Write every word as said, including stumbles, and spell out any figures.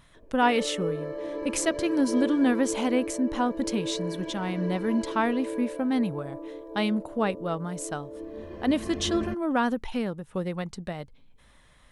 But I assure you, excepting those little nervous headaches and palpitations which I am never entirely free from anywhere, I am quite well myself, and if the children were rather pale before they went to bed,